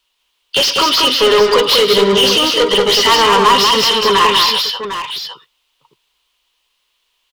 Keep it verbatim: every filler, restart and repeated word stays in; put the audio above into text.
És com si fos un cotxe grandíssim que travessara la mar sense adonar-se.